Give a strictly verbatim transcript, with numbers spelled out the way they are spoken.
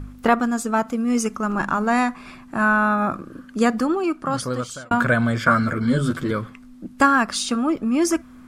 треба називати мюзиклами, але е, я думаю просто, можливо, це що... окремий жанр мюзиклів. Так, що мюзикл